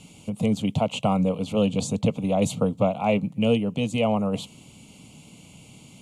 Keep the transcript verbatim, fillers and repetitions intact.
things we touched on that was really just the tip of the iceberg. But I know you're busy. I want to respond